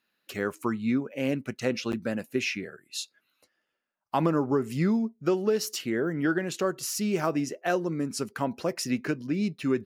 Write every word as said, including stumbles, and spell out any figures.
care for you and potentially beneficiaries. I'm going to review the list here, and you're going to start to see how these elements of complexity could lead to a